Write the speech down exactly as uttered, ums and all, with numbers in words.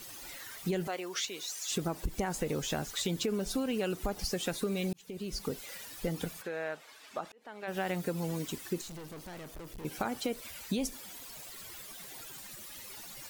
el va reuși și va putea să reușească și în ce măsură el poate să-și asume niște riscuri, pentru că atât angajarea în câmpul muncii cât și dezvoltarea propriei afaceri este